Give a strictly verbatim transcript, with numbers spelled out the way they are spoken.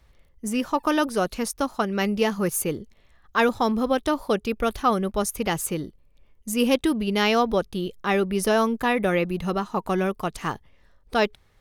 যিসকলক যথেষ্ট সন্মান দিয়া হৈছিল আৰু সম্ভৱতঃ সতী প্ৰথা অনুপস্থিত আছিল, যিহেতু বিনায়বতী আৰু বিজয়ঙ্কাৰ দৰে বিধৱাসকলৰ কথা তথ্য